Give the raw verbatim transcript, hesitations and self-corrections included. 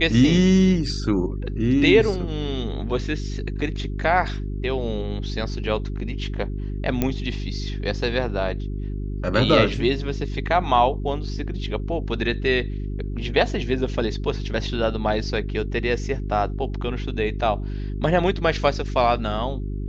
Porque assim, Isso, ter isso. um. Você se- criticar, ter um senso de autocrítica é muito difícil. Essa é a verdade. É E às verdade. vezes você fica mal quando se critica. Pô, poderia ter. Diversas vezes eu falei assim, pô, se eu tivesse estudado mais isso aqui, eu teria acertado. Pô, porque eu não estudei e tal. Mas não é muito mais fácil eu falar, não.